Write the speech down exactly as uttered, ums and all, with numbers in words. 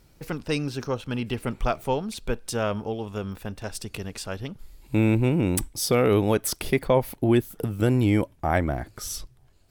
different things across many different platforms, but um, all of them fantastic and exciting. Mm-hmm. So let's kick off with the new iMacs.